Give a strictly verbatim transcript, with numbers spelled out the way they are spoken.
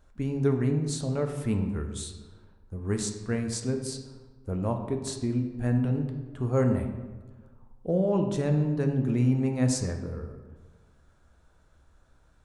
being the rings on her fingers, the wrist bracelets, the locket still pendant to her neck, all gemmed and gleaming as ever.